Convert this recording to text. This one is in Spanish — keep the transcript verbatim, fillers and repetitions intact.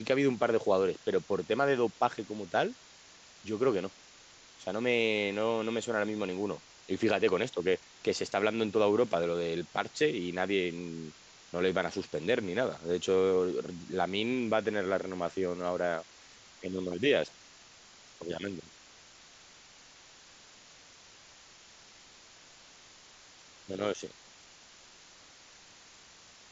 que ha habido un par de jugadores, pero por tema de dopaje como tal, yo creo que no. O sea, no me, no, no me suena ahora mismo ninguno. Y fíjate con esto, que, que se está hablando en toda Europa de lo del parche y nadie, no les van a suspender ni nada. De hecho, Lamine va a tener la renovación ahora en unos días, obviamente. No, no, sí.